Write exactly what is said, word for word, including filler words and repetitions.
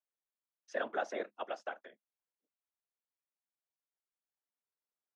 Será un placer aplastarte.